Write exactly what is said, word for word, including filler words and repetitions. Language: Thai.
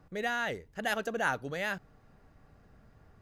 ไม่ได้ถ้าได้เขาจะมาด่ากูไหมอะ